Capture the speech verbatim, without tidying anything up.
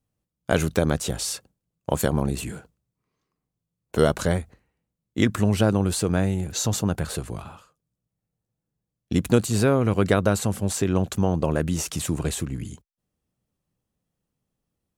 ajouta Mathias, en fermant les yeux. Peu après, il plongea dans le sommeil sans s'en apercevoir. L'hypnotiseur le regarda s'enfoncer lentement dans l'abysse qui s'ouvrait sous lui.